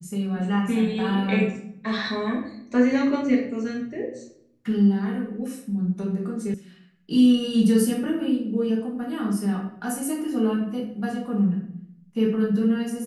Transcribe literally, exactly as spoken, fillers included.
se bailar, Sí, saltar. ex, ajá. ¿Tú has ido a conciertos antes? Claro, uff, un montón de conciertos. Y yo siempre voy, voy acompañada, o sea, así sea que solamente vaya con una, que de pronto una vez